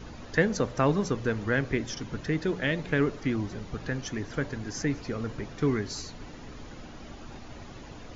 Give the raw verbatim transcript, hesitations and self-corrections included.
Tens of thousands of them rampaged to potato and carrot fields and potentially threatened the safety of Olympic tourists.